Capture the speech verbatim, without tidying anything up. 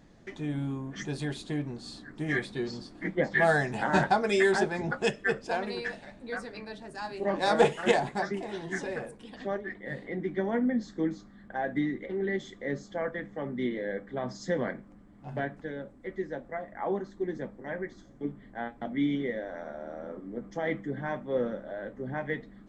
do does your students do your students yeah. learn? How many years of English? How many years of English has Abby? Abby yeah, I can't even say it. Sorry, uh, in the government schools, uh, the English is started from the uh, class seven, uh-huh. but uh, it is a pri our school is a private school. Uh, we uh, try to have uh, uh, to have it